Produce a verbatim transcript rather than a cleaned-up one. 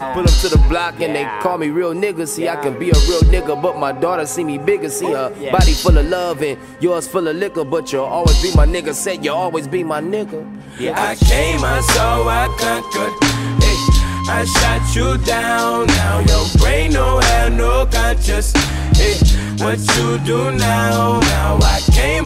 Pull up to the block and they call me real nigga. See, I can be a real nigga, but my daughter see me bigger. See her body full of love and yours full of liquor, but you'll always be my nigga. Said you'll always be my nigga. Yeah, I came, I saw, I conquered. Hey, I shot you down. Now your brain don't have no conscience. Hey, what you do now? Now I came.